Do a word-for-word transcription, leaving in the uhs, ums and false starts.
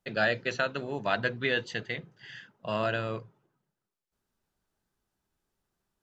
गायक के साथ वो वादक भी अच्छे थे। और